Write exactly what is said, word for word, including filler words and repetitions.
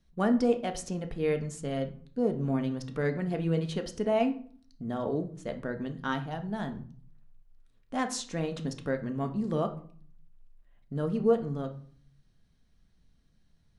One day Epstein appeared and said, "Good morning, Mister Bergman. Have you any chips today?" "No," said Bergman, "I have none." "That's strange, Mister Bergman. Won't you look?" No, he wouldn't look.